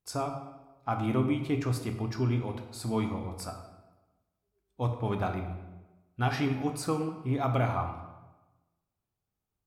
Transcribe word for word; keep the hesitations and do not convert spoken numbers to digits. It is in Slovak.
a vy robíte, čo ste počuli od svojho otca. Odpovedali mu: Naším otcom je Abraham.